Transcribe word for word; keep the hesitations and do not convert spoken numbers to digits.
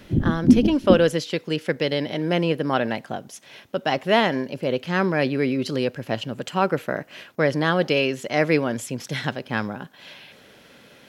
Um, taking photos is strictly forbidden in many of the modern nightclubs. But back then, if you had a camera, you were usually a professional photographer, whereas nowadays, everyone seems to have a camera.